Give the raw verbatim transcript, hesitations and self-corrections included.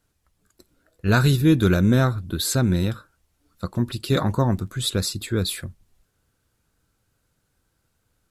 L'arrivée de la mère de Sameer va compliquer encore un peu plus la situation.